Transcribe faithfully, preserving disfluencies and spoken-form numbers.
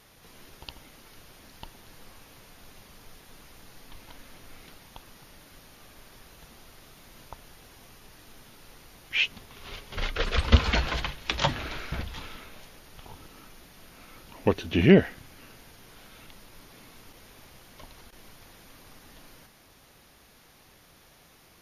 What did you hear?